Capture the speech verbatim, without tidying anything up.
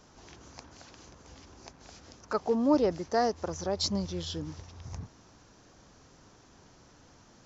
в каком море обитает прозрачный режим?